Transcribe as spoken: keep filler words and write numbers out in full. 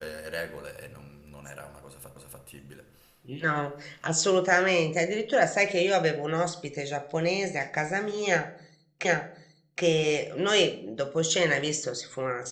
le regole e non, non era una cosa, fa- cosa fattibile. No, assolutamente. Addirittura sai che io avevo un ospite giapponese a casa mia che noi dopo cena, visto si fuma una